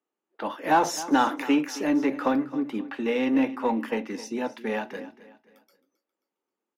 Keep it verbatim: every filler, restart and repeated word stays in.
Doch erst nach Kriegsende konnten die Pläne konkretisiert werden.